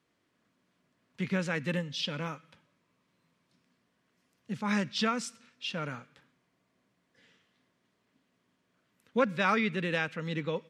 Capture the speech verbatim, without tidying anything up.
because I didn't shut up. If I had just shut up, what value did it add for me to go